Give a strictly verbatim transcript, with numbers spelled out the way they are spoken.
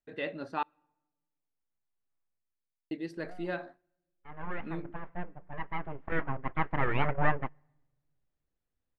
بتاعتنا صعب بيسلك فيها. مم.